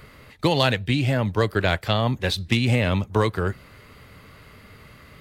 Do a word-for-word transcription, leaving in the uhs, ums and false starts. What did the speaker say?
Go online at b ham broker dot com. That's b ham broker.